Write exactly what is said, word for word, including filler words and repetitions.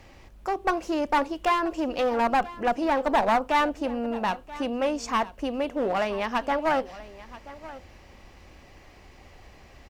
ก็บางทีตอนที่แก้มพิมพ์เองแล้วแบบแล้วพี่ยันก็บอกว่าแก้มพิมพ์แบบพิมพ์ไม่ชัดพิมพ์ไม่ถูกอะไรอย่างเงี้ยค่ะแก้มก็เลย